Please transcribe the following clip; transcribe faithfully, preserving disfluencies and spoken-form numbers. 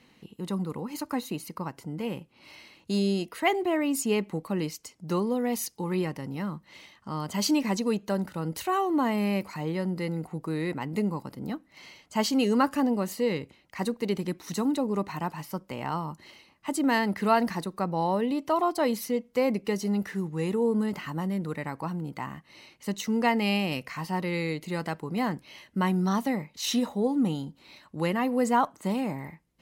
이 정도로 해석할 수 있을 것 같은데 이 Cranberries의 보컬리스트 Dolores O'Riordan이요. 어, 자신이 가지고 있던 그런 트라우마에 관련된 곡을 만든 거거든요. 자신이 음악하는 것을 가족들이 되게 부정적으로 바라봤었대요. 하지만 그러한 가족과 멀리 떨어져 있을 때 느껴지는 그 외로움을 담아낸 노래라고 합니다. 그래서 중간에 가사를 들여다보면 My mother, she hold me when I was out there.